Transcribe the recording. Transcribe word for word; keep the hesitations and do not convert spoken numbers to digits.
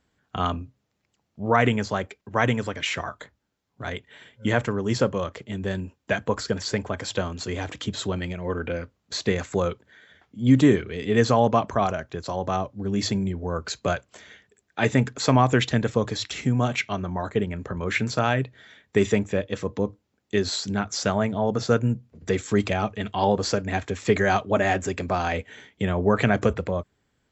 Um, writing is like writing is like a shark, right? You have to release a book, and then that book's going to sink like a stone. So you have to keep swimming in order to stay afloat. You do. It is all about product. It's all about releasing new works. But I think some authors tend to focus too much on the marketing and promotion side. They think that if a book is not selling all of a sudden, they freak out and all of a sudden have to figure out what ads they can buy. You know, where can I put the book?